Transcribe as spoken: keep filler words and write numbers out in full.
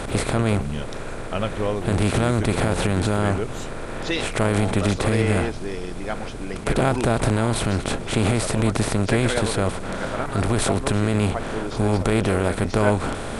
He's coming. And he clung to Catherine's arm, striving to detain her. But at that announcement, she hastily disengaged herself and whistled to Minnie, who obeyed her like a dog.